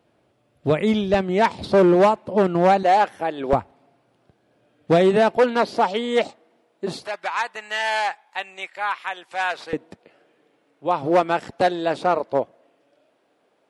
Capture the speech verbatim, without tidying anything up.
وإن لم يحصل وطء ولا خلوة. وإذا قلنا الصحيح استبعدنا النكاح الفاسد وهو ما اختل شرطه،